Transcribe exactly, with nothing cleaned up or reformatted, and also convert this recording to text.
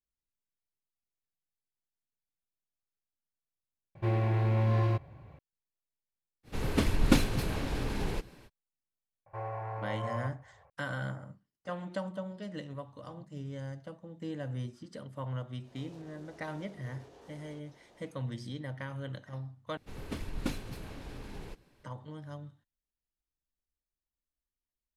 Vậy hả? À, trong trong trong cái lĩnh vực của ông thì à, trong công ty là vị trí trưởng phòng là vị trí nó cao nhất hả? Hay hay hay còn vị trí nào cao hơn nữa không? Có tổng luôn không?